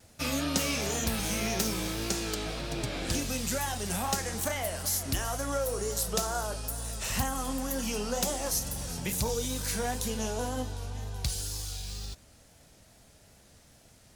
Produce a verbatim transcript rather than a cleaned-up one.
In me and you, you've been driving hard and fast, now the road is blocked. How long will you last before you're cracking up?